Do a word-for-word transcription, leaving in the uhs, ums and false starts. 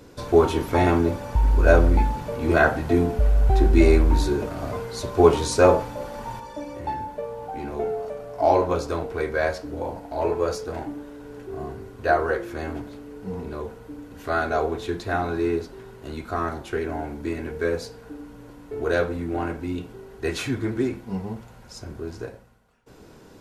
Support your family, whatever you have to do to be able to uh, support yourself. And, you know, all of us don't play basketball. All of us don't um, direct films. Mm-hmm. You know, you find out what your talent is and you concentrate on being the best, whatever you want to be, that you can be. Mm-hmm. Simple as that.